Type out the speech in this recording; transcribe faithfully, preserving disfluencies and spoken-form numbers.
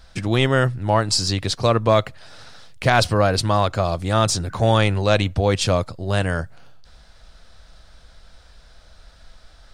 Weimer, Martin Cizikas, Clutterbuck, Kasparaitis, Malikov, Janssen, Aucoin, Leddy, Boychuk, Leonard,